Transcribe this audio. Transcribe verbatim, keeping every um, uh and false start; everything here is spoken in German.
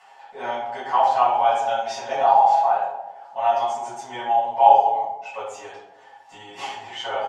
äh, gekauft habe, weil sie dann ein bisschen länger ausfallen. Und ansonsten sind sie mir immer um den Bauch rum spaziert, die, die, die Shirts.